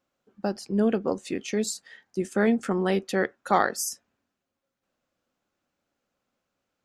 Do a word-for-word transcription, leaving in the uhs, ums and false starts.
but notable features differing from later cars.